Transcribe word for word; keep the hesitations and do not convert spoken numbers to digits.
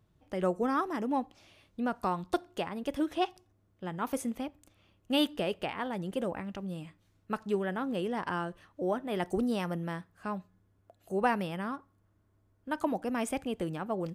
tại đồ của nó mà, đúng không? Nhưng mà còn tất cả những cái thứ khác là nó phải xin phép. Ngay kể cả là những cái đồ ăn trong nhà. Mặc dù là nó nghĩ là ờ, ủa này là của nhà mình mà. Không, của ba mẹ nó. Nó có một cái mindset ngay từ nhỏ. Và Quỳnh